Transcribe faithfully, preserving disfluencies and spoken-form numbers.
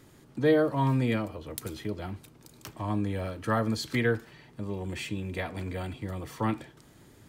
there on the, uh, oh, so I put his heel down, on the uh, driving the speeder, and the little machine Gatling gun here on the front.